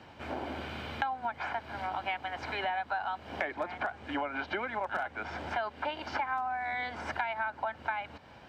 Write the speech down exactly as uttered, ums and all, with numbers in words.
Oh, one step in a row. Okay, I'm going to screw that up, but um. Hey, let's pra- you want to just do it or you want to practice? So, Page Towers, Skyhawk one five